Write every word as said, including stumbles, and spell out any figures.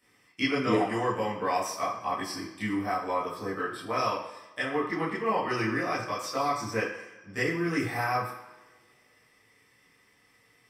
Even though yeah. your bone broths uh, obviously do have a lot of the flavor as well. And what people, what people don't really realize about stocks is that they really have